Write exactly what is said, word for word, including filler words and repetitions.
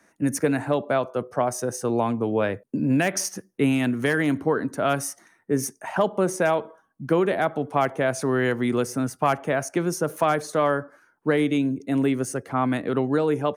and it's going to help out the process along the way. Next, and very important to us, is help us out. Go to Apple Podcasts or wherever you listen to this podcast. Give us a five-star rating and leave us a comment. It'll really help